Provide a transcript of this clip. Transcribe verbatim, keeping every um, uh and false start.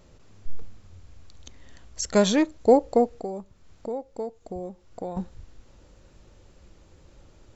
скажи ко ко ко ко ко ко ко